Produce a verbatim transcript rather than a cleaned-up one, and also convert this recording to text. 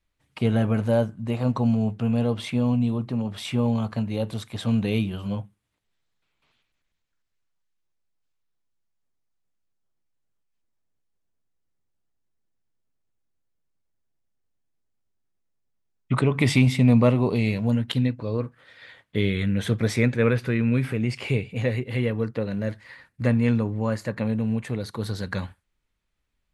que la verdad dejan como primera opción y última opción a candidatos que son de ellos, ¿no? Yo creo que sí, sin embargo, eh, bueno, aquí en Ecuador, eh, nuestro presidente, de verdad estoy muy feliz que haya vuelto a ganar. Daniel Noboa está cambiando mucho las cosas acá.